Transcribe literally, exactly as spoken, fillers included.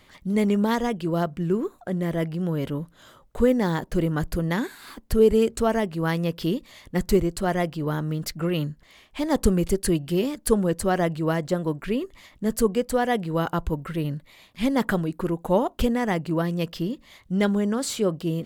na nĩ ma rangi wa blue na rangi mwerũ. Kwĩna tũrĩma tũna, twĩrĩ twa rangi wa nyeki na twĩrĩ twa rangi wa mint green. Hena tũmĩtĩ tũingĩ, tũmwe twa rangi wa jungle green na tũngĩ twa rangi wa apple green. Hena kamũikũrũko kena rangi wa nyeki na mwena ũcio ũngĩ